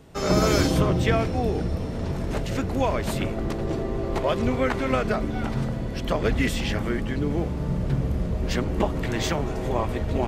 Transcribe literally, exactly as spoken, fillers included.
Euh, Santiago, tu fais quoi ici? Pas de nouvelles de la dame. Je t'aurais dit si j'avais eu du nouveau. J'aime pas que les gens me voient avec moi.